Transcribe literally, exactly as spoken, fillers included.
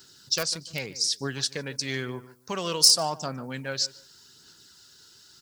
just in case. We're just going to do, put a little salt on the windows.